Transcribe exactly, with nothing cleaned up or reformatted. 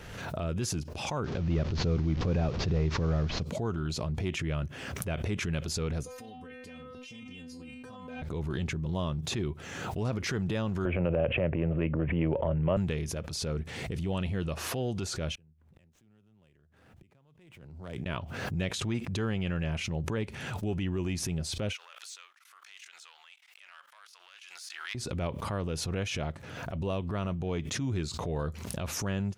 Uh, this is part of the episode we put out today for our supporters on Patreon. That Patreon episode has a full breakdown of the Champions League comeback over Inter Milan, too. We'll have a trimmed down version of that Champions League review on Monday's episode. If you want to hear the full discussion, right now. Next week, during international break, we'll be releasing a special episode for patrons only in our Barca Legends series about Carles Rexach, a Blaugrana boy to his core, a friend,